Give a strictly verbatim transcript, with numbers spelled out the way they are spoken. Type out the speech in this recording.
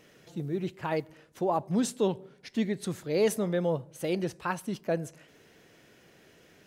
Die Möglichkeit, vorab Musterstücke zu fräsen und wenn wir sehen, das passt nicht ganz,